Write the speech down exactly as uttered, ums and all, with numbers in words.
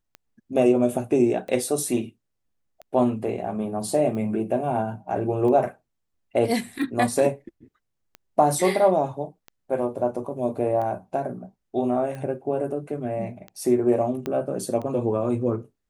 medio me fastidia. Eso sí, ponte, a mí, no sé, me invitan a, a algún lugar X, no sé, paso trabajo, pero trato como que de adaptarme. Una vez recuerdo que me sirvieron un plato, eso era cuando jugaba béisbol.